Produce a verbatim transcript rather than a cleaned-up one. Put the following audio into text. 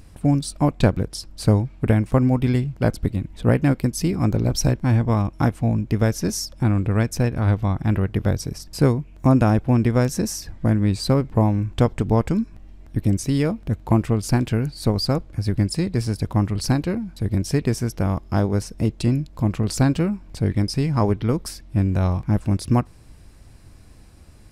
phones or tablets. So without any further more delay, let's begin. So right now you can see on the left side I have our iPhone devices, and on the right side I have our Android devices. So on the iPhone devices, when we saw it from top to bottom, you can see here the control center shows up. As you can see, this is the control center. So you can see this is the i O S eighteen control center. So you can see how it looks in the iPhone smart.